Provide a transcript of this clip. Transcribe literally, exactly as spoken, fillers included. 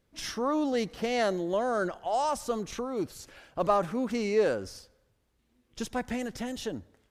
truly can learn awesome truths about who he is just by paying attention